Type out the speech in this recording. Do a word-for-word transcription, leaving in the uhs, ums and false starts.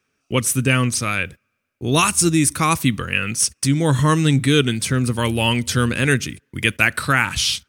What's the downside? Lots of these coffee brands do more harm than good in terms of our long-term energy. We get that crash.